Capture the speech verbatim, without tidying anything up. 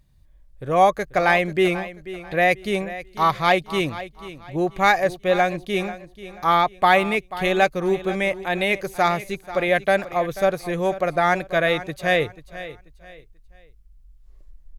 Rock climbing, trekking आ hiking, गुफा spelunking, आ पानिक खेलक रूपमे अनेक साहसिक पर्यटन अवसर सेहो प्रदान करैत छै।